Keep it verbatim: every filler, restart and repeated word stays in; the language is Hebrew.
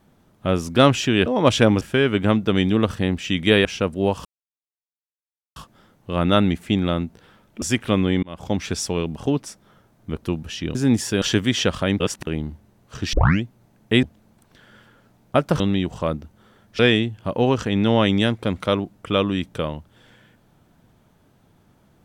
אז גם שיר לא ממש היה מפה, וגם דמיינו לכם שהגיע ישב רוח רענן מפינלנד, להזיק לנו עם החום ששורר בחוץ, וכתוב בשיר. איזה ניסיון חשבי שהחיים רסטרים, חישובי, איזה, אל תחשון מיוחד, שהרי האורך אינו העניין כאן כלל הוא עיקר.